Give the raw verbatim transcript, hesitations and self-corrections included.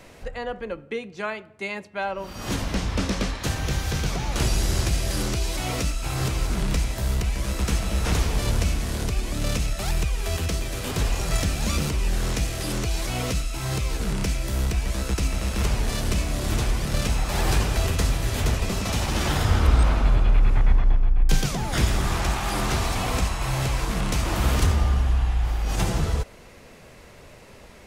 To end up in a big giant dance battle.